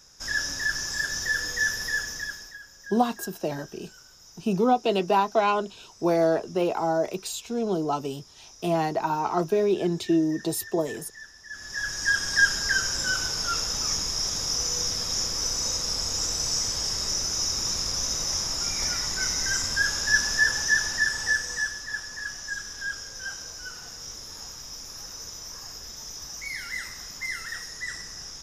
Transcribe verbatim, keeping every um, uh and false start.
Lots of therapy. He grew up in a background where they are extremely lovey and uh, are very into displays.